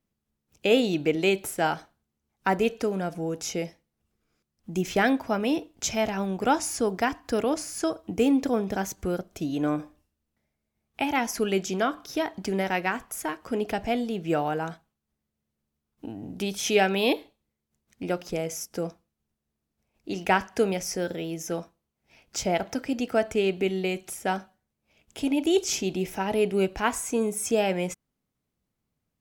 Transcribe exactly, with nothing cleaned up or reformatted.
Ehi, bellezza! Ha detto una voce. Di fianco a me c'era un grosso gatto rosso dentro un trasportino. Era sulle ginocchia di una ragazza con i capelli viola. Dici a me? Gli ho chiesto. Il gatto mi ha sorriso. Certo che dico a te, bellezza. Che ne dici di fare due passi insieme